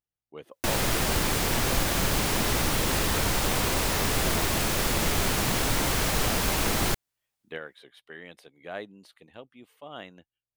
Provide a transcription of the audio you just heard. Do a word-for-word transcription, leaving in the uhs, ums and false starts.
with all Derek's experience and guidance can help you find